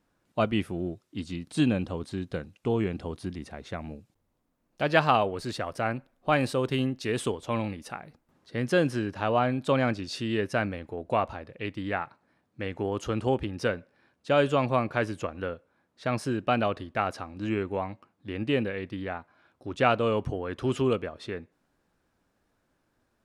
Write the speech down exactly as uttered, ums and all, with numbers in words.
外币服务以及智能投资等多元投资理财项目。大家好，我是小詹，欢迎收听解锁从容理财。前一阵子台湾重量级企业在美国挂牌的 A D R 美国存托凭证交易状况开始转热，像是半导体大厂日月光、联电的 A D R 股价都有颇为突出的表现。